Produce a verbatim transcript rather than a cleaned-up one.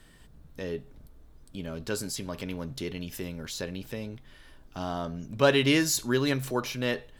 It, you know, it doesn't seem like anyone did anything or said anything. Um, but it is really unfortunate